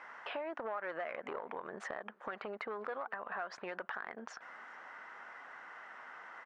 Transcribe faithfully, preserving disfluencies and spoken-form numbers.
"Carry the water there," the old woman said, pointing to a little outhouse near the pines.